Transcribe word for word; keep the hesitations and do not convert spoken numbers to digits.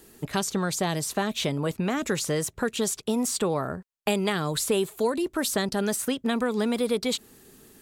Customer satisfaction with mattresses purchased in-store. And now save forty percent on the Sleep Number limited edition.